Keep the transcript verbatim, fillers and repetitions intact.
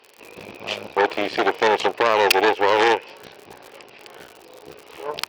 O T C to finish some problems. It is right here.